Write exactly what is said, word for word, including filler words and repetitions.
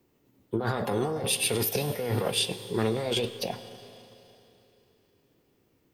Багата молодь, що розтринькує гроші, марнує життя.